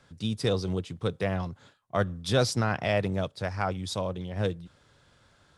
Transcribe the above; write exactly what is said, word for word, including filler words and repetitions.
details in what you put down are just not adding up to how you saw it in your head.